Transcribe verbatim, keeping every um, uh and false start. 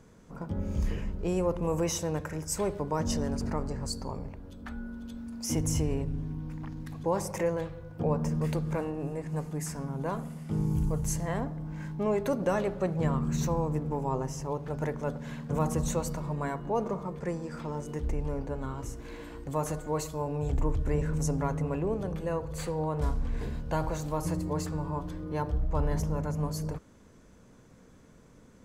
І от ми вийшли на крильцо і побачили насправді Гостомель. Всі ці постріли, от, отут про них написано, да? Оце. Ну і тут далі по днях, що відбувалося. От, наприклад, двадцять шостого моя подруга приїхала з дитиною до нас, двадцять восьмого мій друг приїхав забрати малюнок для аукціону, також двадцять восьмого я понесла розносити